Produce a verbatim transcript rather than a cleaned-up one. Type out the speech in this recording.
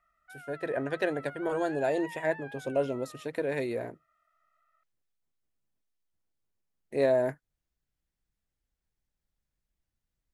مش فاكر، انا فاكر ان كان في معلومه ان العين في حاجات ما بتوصلهاش دم، بس مش فاكر ايه هي يعني. يا